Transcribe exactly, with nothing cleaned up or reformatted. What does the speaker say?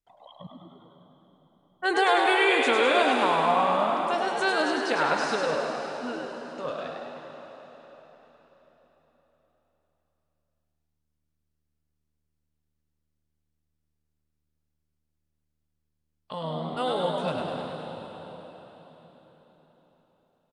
那当然就越久越好啊，但是这个是假设，是，对，哦，那我可能。